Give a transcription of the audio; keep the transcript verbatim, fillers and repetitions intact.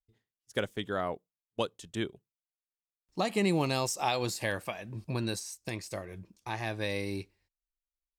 he's got to figure out what to do. Like anyone else, I was terrified when this thing started. I have a